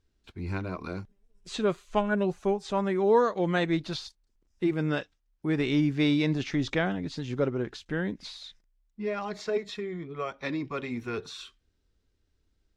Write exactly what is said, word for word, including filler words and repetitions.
to be had out there. Sort of final thoughts on the Aura, or maybe just even that where the E V industry is going, I guess, since you've got a bit of experience? Yeah, I'd say to like anybody that's